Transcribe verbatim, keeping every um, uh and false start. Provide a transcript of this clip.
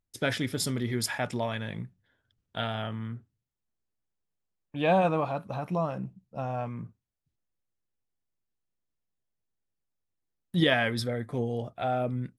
especially for somebody who's headlining. Um, yeah, they were head the headline. Um, yeah, it was very cool. Um,